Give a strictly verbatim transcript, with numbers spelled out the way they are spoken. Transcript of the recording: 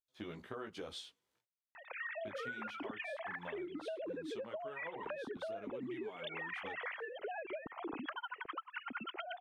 to encourage us to change hearts and minds. And so my prayer always is that it wouldn't be my words, but